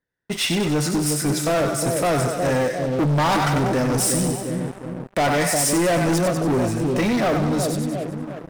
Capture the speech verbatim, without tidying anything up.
objetivos, as coisas que você faz, você faz é, o macro dela assim parece ser a mesma coisa. Tem algumas